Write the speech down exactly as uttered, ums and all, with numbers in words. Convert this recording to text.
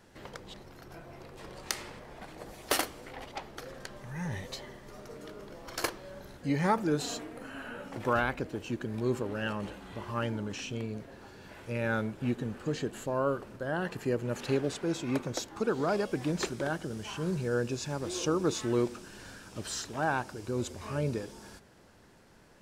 Right. You have this bracket that you can move around behind the machine, and you can push it far back if you have enough table space, or you can put it right up against the back of the machine here and just have a service loop of slack that goes behind it.